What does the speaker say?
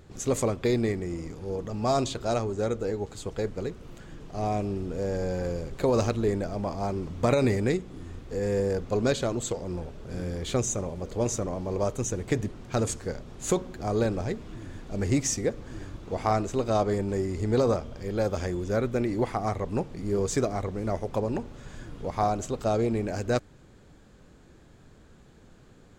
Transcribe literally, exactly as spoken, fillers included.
isla falanqeynaynay oo dhammaan shaqaalaha wasaaradda ayagoo ka soo qayb galay aan ka wada hadlaynay ama aan baranaynay bal meesha aan u soconno shan sano ama toban sano ama labaatan sano kadib hadafka fog aan leenahay ama hiigsiga waxaan isla qaabeynay himilada ay leedahay wasaaraddan iyo waxa aan rabno iyo sida aan rabno inaan wax u qabanno waxaan isla qaabeynayna ahdaaf